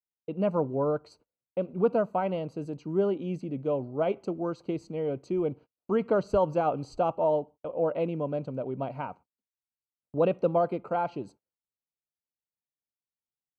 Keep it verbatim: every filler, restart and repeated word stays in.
It never works. And with our finances, it's really easy to go right to worst case scenario two and freak ourselves out and stop all or any momentum that we might have. What if the market crashes?